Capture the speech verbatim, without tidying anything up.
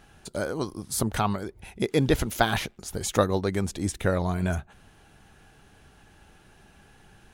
Uh, some common in different fashions. They struggled against East Carolina.